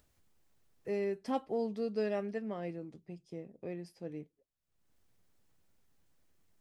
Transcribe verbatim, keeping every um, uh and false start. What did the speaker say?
Ee, tap olduğu dönemde mi ayrıldı peki? Öyle sorayım.